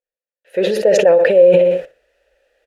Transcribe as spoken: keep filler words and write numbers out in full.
Fødselsdagslagkage.